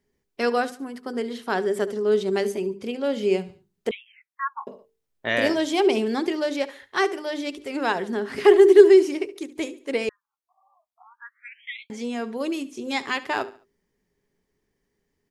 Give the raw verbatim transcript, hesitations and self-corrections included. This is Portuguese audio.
Eu gosto muito quando eles fazem essa trilogia, mas assim, trilogia. É, Trilogia mesmo, não trilogia. Ah, trilogia que tem vários, não. Eu quero trilogia que tem três. Bonitinha, acabou.